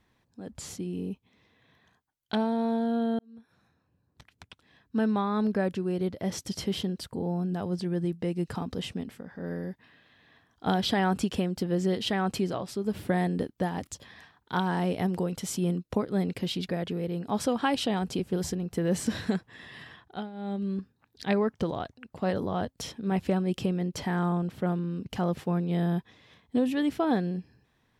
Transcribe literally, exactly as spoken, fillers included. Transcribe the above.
let's see. Um, my mom graduated esthetician school, and that was a really big accomplishment for her. Uh, Shayanti came to visit. Shayanti is also the friend that I am going to see in Portland because she's graduating. Also, hi Shayanti, if you're listening to this. um, I worked a lot, quite a lot. My family came in town from California, and it was really fun.